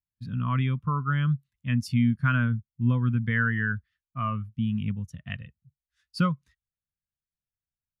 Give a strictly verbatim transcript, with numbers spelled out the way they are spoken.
an audio program and to kind of lower the barrier of being able to edit. So